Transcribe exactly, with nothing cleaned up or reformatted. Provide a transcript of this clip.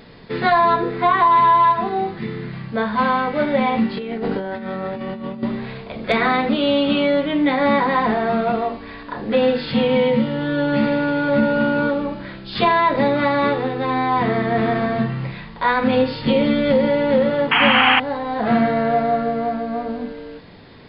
Somehow my heart will let you go, and I need you to know I miss you. Sha-la-la-la-la, I miss you.